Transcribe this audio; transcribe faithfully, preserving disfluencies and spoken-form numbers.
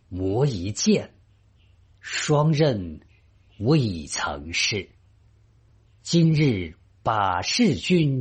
磨一剑，双刃未曾试。今日把事君